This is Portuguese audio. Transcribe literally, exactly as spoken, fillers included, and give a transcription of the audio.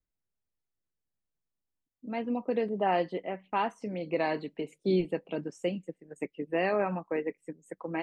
Mas uma curiosidade, é fácil migrar de pesquisa para docência, se você quiser, ou é uma coisa que se você começa